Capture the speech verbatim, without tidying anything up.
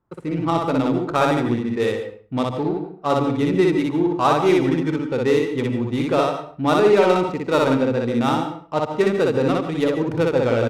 ಸಿಂಹಾಸನವು ಖಾಲಿ ಉಳಿದಿದೆ ಮತ್ತು ಅದು ಎಂದೆಂದಿಗೂ ಹಾಗೇ ಉಳಿದಿರುತ್ತದೆ ಎಂಬುದೀಗ ಮಲಯಾಳಂ ಚಿತ್ರರಂಗದಲ್ಲಿನ ಅತ್ಯಂತ ಜನಪ್ರಿಯ ಉದ್ಧತಗಳಲ್ಲಿ